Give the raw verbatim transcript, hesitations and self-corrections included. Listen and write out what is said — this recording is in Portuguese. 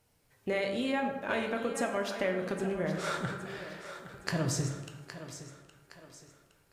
Né? E a, aí vai acontecer a morte térmica do universo. Cara, vocês... Cara, vocês...